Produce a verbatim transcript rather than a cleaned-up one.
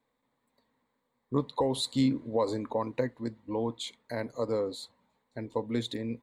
Rutkowski was in contact with Bloch and others, and published in